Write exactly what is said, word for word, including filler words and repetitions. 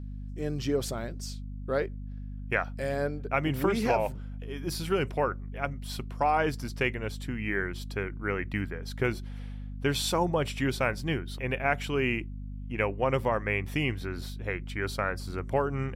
in geoscience, right? Yeah. And I mean, first of have, all, this is really important. I'm surprised it's taken us two years to really do this because there's so much geoscience news. And actually, you know, one of our main themes is, hey, geoscience is important